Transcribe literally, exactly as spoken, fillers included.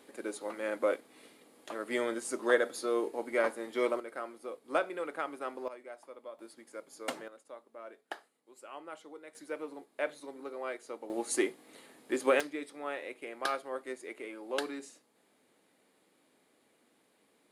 to this one, man. But in reviewing, this is a great episode. Hope you guys enjoyed. Let me know in the comments up. Let me know in the comments down below how you guys thought about this week's episode, man. Let's talk about it. We'll see. I'm not sure what next week's episode is going to be looking like, so but we'll see. This is what M G H one, aka Maj Marcus, aka Lotus.